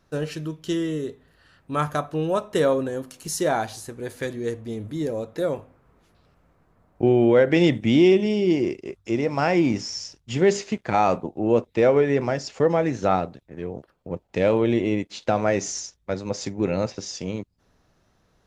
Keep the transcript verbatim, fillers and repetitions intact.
do que marcar para um hotel, né? O que que você acha? Você prefere o Airbnb ao hotel? O Airbnb, ele, ele é mais diversificado. O hotel, ele é mais formalizado, entendeu? O hotel, ele, ele te dá mais, mais uma segurança, assim.